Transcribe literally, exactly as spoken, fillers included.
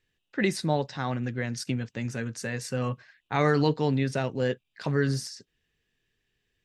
pretty small town in the grand scheme of things, I would say. So our local news outlet covers